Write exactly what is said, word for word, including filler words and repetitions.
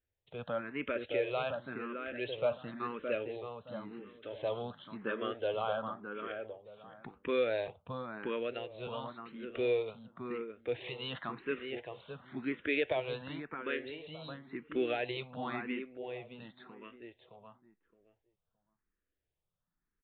Étant donné parce que l'air circule plus facilement au cerveau. C'est ton cerveau qui demande de l'air. Donc, pour pas, euh, pour avoir d'endurance, puis pas, pas finir comme ça, faut, faut respirer par le nez, même si c'est pour aller moins vite, moins vite, tu comprends.